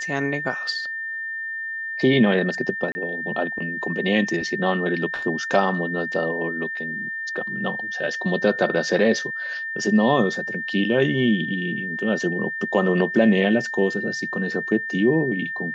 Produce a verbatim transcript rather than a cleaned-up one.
sean negados. Sí, no, además que te pasó algún inconveniente, decir, no, no eres lo que buscamos, no has dado lo que buscamos, no, o sea, es como tratar de hacer eso. Entonces, no, o sea, tranquila y, y entonces uno, cuando uno planea las cosas así con ese objetivo y con